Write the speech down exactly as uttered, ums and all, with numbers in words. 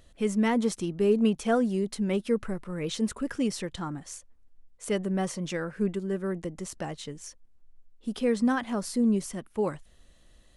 "His Majesty bade me tell you to make your preparations quickly, Sir Thomas," said the messenger who delivered the dispatches. "He cares not how soon you set forth."